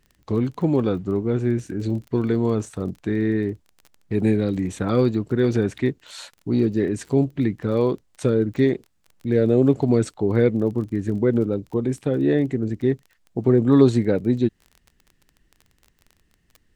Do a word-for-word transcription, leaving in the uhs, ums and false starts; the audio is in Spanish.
alcohol como las drogas es, es un problema bastante generalizado, yo creo. O sea, es que, uy, oye, es complicado saber que le dan a uno como a escoger, ¿no? Porque dicen, bueno, el alcohol está bien, que no sé qué. O por ejemplo, los cigarrillos.